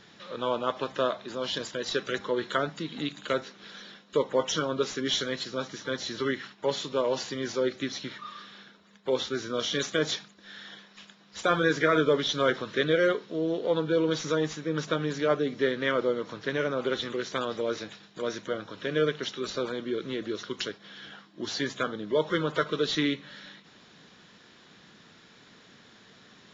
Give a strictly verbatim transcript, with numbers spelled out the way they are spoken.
nova naplata iznošenja smeća preko ovih kanti i kad to počne, onda se više neće iznositi smeće iz drugih posuda, osim iz ovih tipskih posuda za iznošenje smeća. Stambene zgrade dobit će nove kontejnere u onom delu mesne zajednice gde ima stambene zgrade i gde nema dovoljno kontejnera, na određeni broj stanova dolaze, dolazi po jedan kontejner, dakle što do sada nije bio, nije bio slučaj u svim stambenim blokovima, tako da će i